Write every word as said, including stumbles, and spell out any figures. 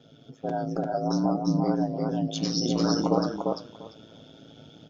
amafaranga habamo ingorane nyinshi zirimo ko